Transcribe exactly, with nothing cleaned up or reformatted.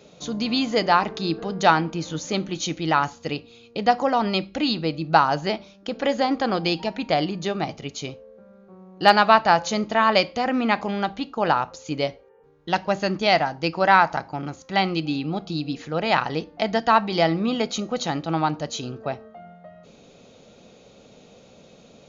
suddivise da archi poggianti su semplici pilastri e da colonne prive di base che presentano dei capitelli geometrici. La navata centrale termina con una piccola abside. L'acquasantiera, decorata con splendidi motivi floreali, è databile al millecinquecentonovantacinque.